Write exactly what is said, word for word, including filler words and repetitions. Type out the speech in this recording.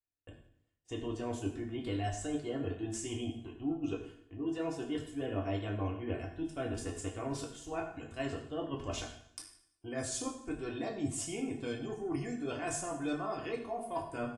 Cette audience publique est la cinquième d'une série de douze. Une audience virtuelle aura également lieu à la toute fin de cette séquence, soit le treize octobre prochain. La soupe de l'amitié est un nouveau lieu de rassemblement réconfortant.